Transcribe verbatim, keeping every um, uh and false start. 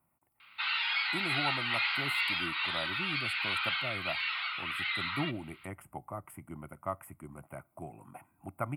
Ylihuomenna keskiviikkona eli viidestoista päivä on sitten Duuni Expo kaksituhattakaksikymmentäkolme. Mutta